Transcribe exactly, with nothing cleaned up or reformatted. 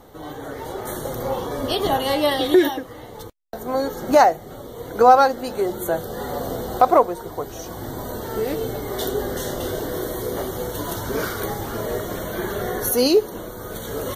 Я. Голова двигается. Попробуй, если хочешь. See?